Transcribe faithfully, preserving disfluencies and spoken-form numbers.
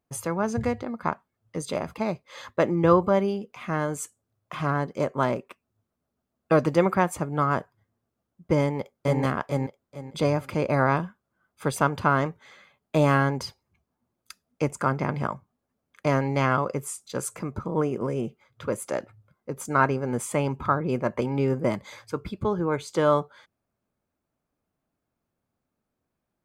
there was a good Democrat, is J F K. But nobody has had it like, or the Democrats have not been in that, in, in J F K era for some time. And it's gone downhill. And now it's just completely twisted. It's not even the same party that they knew then. So people who are still